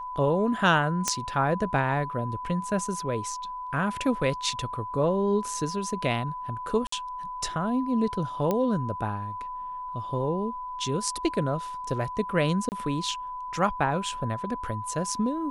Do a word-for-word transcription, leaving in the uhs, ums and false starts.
own hands she tied the bag round the princess's waist, after which she took her gold scissors again and cut a tiny little hole in the bag, a hole just big enough to let the grains of wheat drop out whenever the princess moved.